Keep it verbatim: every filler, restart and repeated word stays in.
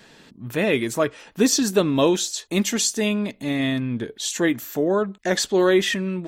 vague. It's like, this is the most interesting and straightforward exploration